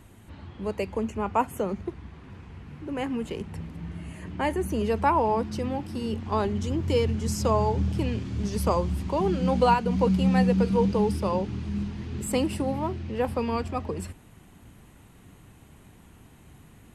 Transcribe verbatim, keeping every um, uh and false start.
Vou ter que continuar passando do mesmo jeito. Mas assim, já tá ótimo que, olha, o dia inteiro de sol, que de sol, ficou nublado um pouquinho, mas depois voltou o sol. Sem chuva, já foi uma ótima coisa.